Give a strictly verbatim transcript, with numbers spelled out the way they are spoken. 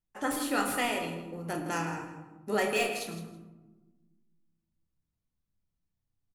Tu assistiu a série? O da, da- do live action?